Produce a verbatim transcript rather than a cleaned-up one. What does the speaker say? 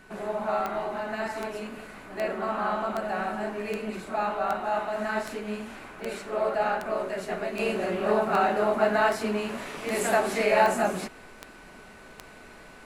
मोहनाशिनी धर्ममाममतामग्ली निष्पापापापनाशिनी निष्क्रोधा क्रोधशमनी निर्लोभा लोभनाशिनी निस्संशया संशय